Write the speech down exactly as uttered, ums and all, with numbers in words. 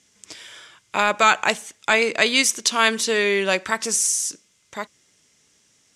Uh, but I, th- I I used the time to like practice